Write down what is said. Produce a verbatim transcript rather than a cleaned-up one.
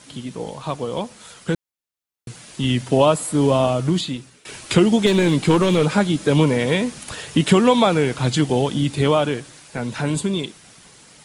기도 하고요. 그래서 이 보아스와 룻이 결국에는 결혼을 하기 때문에 이 결론만을 가지고 이 대화를 그냥 단순히